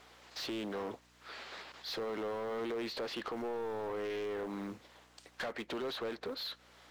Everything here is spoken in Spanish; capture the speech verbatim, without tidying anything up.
Sí, no. Solo lo he visto así como eh, capítulos sueltos